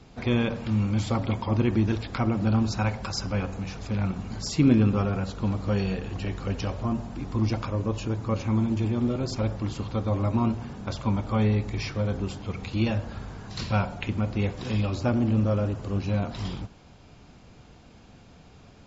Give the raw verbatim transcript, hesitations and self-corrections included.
که مستر عبدالقادر بیدل که قبلا به نام سرک قصبه یاد میشد، فعلا سی میلیون دلار از کمک های جیک های ژاپن این پروژه قرارداد شده، کارش همان جریان داره. سرک پل سوخته دارلمان از کمک های کشور دوست ترکیه و قیمت یازده میلیون دلار پروژه